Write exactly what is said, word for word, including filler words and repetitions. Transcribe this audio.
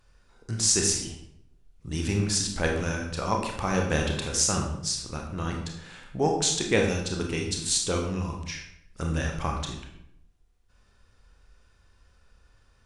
and Sissy, leaving Missus Pegler to occupy a bed at her son's for that night, walked together to the gate of Stone Lodge, and there parted.